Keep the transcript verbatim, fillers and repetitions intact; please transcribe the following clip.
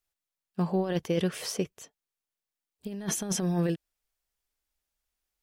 Och håret är rufsigt. Det är nästan som hon vill